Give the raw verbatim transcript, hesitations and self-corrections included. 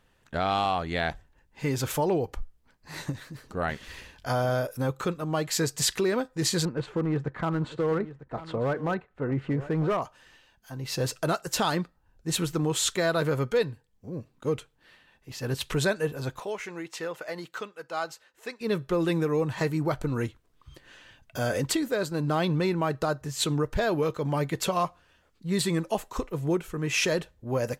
Oh, yeah. Here's a follow-up. Great. Uh, now, Cunter Mike says, disclaimer, this isn't as funny as the Cannon story. That's all right, Mike. Very few things are. And he says, and at the time, this was the most scared I've ever been. Oh, good. He said, it's presented as a cautionary tale for any Cunter dads thinking of building their own heavy weaponry. Uh, in two thousand nine, me and my dad did some repair work on my guitar using an offcut of wood from his shed where the